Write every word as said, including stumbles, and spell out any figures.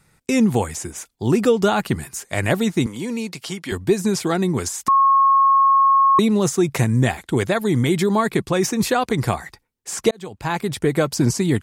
Invoices, legal documents, and everything you need to keep your business running with Stamps. Seamlessly connect with every major marketplace and shopping cart. Schedule package pickups and see your